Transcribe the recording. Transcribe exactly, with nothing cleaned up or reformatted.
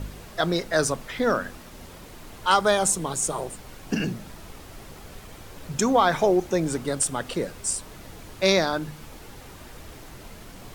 I mean, as a parent, I've asked myself, do I hold things against my kids? And